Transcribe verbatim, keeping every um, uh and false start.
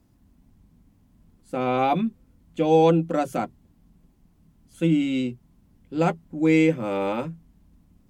สามโจรประสัตย์สี่ลัทเวหา